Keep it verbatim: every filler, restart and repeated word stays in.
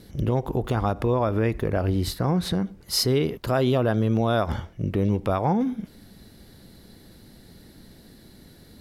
Donc aucun rapport avec la résistance. C'est trahir la mémoire de nos parents.